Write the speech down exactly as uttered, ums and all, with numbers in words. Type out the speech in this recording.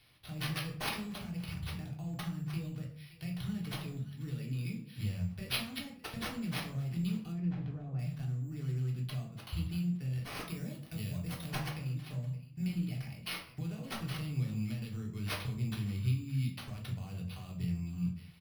So it still kind of capture that old kind of feel, but they kind of just feel really new. Yeah. But it sounds like, especially in Railway, the new owners of the Railway have done a really, really good job of keeping the spirit of yeah. what this place has been for many decades. Well, that was the thing when Meta Group was talking to me. He tried to buy the pub in